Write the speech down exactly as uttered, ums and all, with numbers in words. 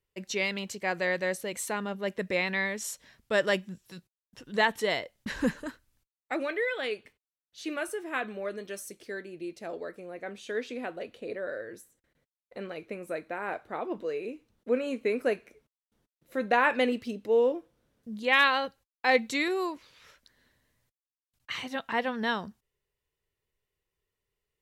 like jamming together. There's like some of like the banners, but like th- that's it. I wonder, like, she must have had more than just security detail working. Like, I'm sure she had like caterers and like things like that, probably. Wouldn't you think, like, for that many people? Yeah, I do. I don't I don't know.